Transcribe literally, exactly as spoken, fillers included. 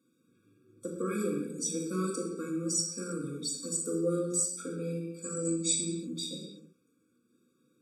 The Brim is regarded by most curlers as the world's premier curling championship.